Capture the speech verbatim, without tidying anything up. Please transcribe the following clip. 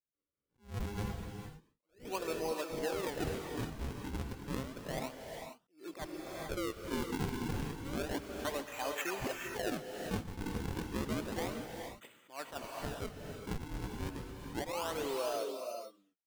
One of the more like other couches. Mark on a